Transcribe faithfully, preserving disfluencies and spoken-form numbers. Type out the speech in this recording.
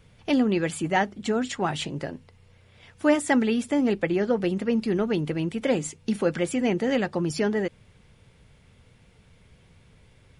en la Universidad George Washington. Fue asambleísta en el periodo veinte veintiuno a veinte veintitrés y fue presidente de la Comisión de